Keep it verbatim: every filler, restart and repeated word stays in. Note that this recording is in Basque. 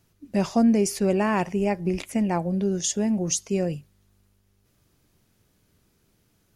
Bejon deizuela ardiak biltzen lagundu duzuen guztioi.